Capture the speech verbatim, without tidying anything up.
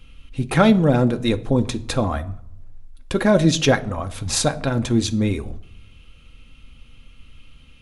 He came round at the appointed time, took out his jackknife and sat down to his meal.